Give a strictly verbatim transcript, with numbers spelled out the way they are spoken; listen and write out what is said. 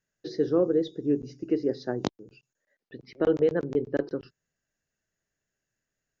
diverses obres periodístiques i assajos, principalment ambientats als Sueus.